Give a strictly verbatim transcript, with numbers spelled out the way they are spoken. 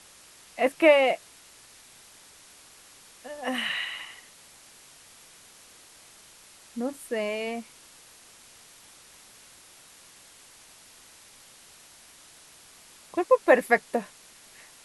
Es que ah, no sé. Cuerpo perfecto.